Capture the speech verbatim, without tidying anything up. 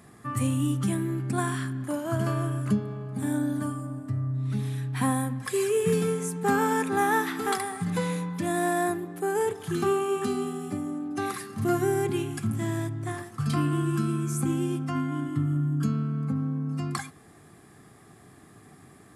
Detik yang telah berlalu habis perlahan dan pergi, pedih tetap di sini.